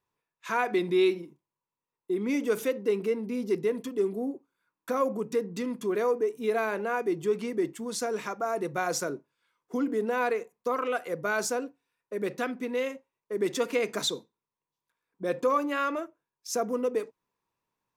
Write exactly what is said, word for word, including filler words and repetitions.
haa ɓe ndeeƴi. E miijo fedde ngendiije dentuɗe ngu kawgu teddintu rewɓe iranaaɓe jogiiɓe cuusal haɓaade baasal hulɓinaare torla e baasal e ɓe tampine e ɓe cokee kaso. Ɓe tooñaama sabu no ɓe